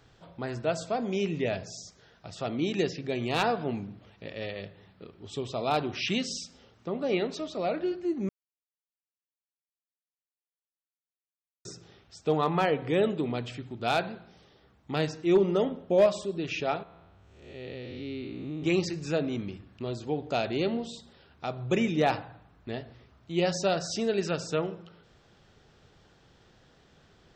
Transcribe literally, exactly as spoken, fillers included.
mas das famílias. As famílias que ganhavam é, o seu salário X, estão ganhando o seu salário de, de... estão amargando uma dificuldade, mas eu não posso deixar é, ninguém se desanime. Nós voltaremos a brilhar, né? E essa sinalização